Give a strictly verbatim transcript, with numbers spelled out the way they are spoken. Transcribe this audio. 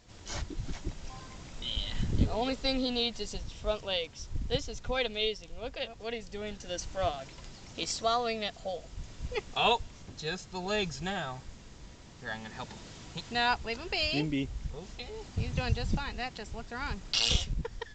Yeah. The only thing he needs is his front legs. This is quite amazing. Look at what he's doing to this frog. He's swallowing it whole. Oh, just the legs now. Here, I'm gonna help him. No, leave him be. Leave him be. Okay. He's doing just fine. That just looks wrong.